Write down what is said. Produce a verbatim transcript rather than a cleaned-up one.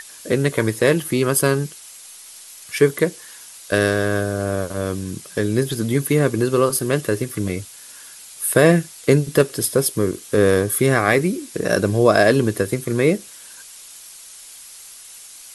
إن كمثال في مثلا شركة نسبة الديون فيها بالنسبة لرأس المال تلاتين في المية، فأنت بتستثمر فيها عادي أدم هو أقل من تلاتين في المية